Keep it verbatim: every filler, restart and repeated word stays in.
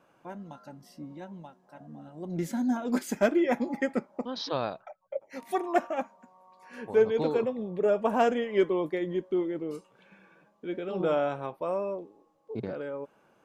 makan siang, makan malam di sana aku seharian gitu. Masa? Pernah. Wah, dan aku... itu kadang beberapa hari gitu kayak gitu gitu. Jadi kadang oh. udah hafal iya. karyawan